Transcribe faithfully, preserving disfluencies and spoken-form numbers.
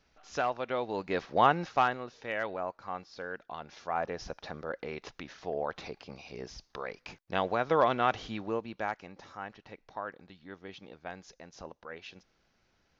Salvador will give one final farewell concert on Friday, September eighth, before taking his break. Now, whether or not he will be back in time to take part in the Eurovision events and celebrations